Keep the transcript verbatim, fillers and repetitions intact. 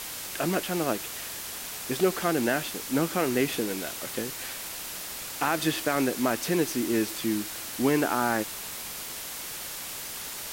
I'm not trying to like, there's no condemnation, no condemnation in that, okay? I've just found that my tendency is to, when I